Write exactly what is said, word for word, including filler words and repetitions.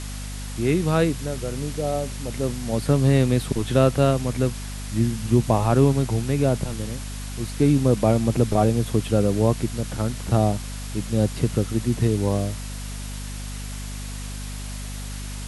यही भाई, इतना गर्मी का मतलब मौसम है, मैं सोच रहा था मतलब जिस जो पहाड़ों में घूमने गया था मैंने, उसके ही मैं बा, मतलब बारे में सोच रहा था, वहाँ कितना ठंड था, इतने अच्छे प्रकृति थे वहाँ।